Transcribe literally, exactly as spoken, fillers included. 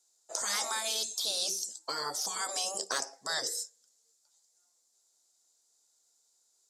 Primary teeth are forming at birth.